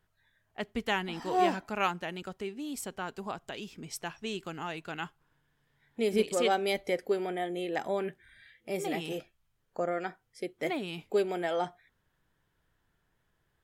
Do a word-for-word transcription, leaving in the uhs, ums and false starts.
Että pitää niinku jäädä karanteenin kotiin viisisataatuhatta ihmistä viikon aikana. Niin, sit niin, voi sit... vaan miettiä, että kuinka monella niillä on ensinnäkin niin. korona, sitten niin. kuinka monella